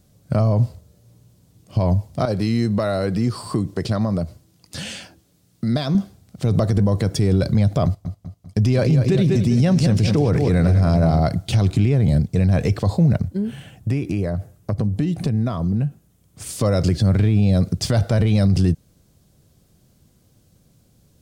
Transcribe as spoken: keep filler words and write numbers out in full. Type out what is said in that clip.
Ja. Ja. Nej, det är ju bara det är sjukt beklämmande. Men för att backa tillbaka till Meta. Det jag inte riktigt egentligen, egentligen förstår i den här kalkyleringen, i den här ekvationen, mm. det är att de byter namn för att liksom ren, tvätta rent lite